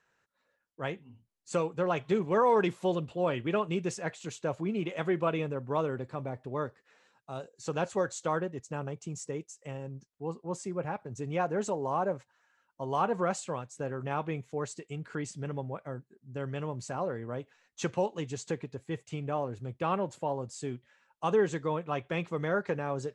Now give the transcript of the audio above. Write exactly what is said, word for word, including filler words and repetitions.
Right. So they're like, dude, we're already full employed. We don't need this extra stuff. We need everybody and their brother to come back to work. Uh, so that's where it started. It's now nineteen states, and we'll, we'll see what happens. And yeah, there's a lot of, a lot of restaurants that are now being forced to increase minimum or their minimum salary, right? Chipotle just took it to fifteen dollars. McDonald's followed suit. Others are going, like Bank of America now is at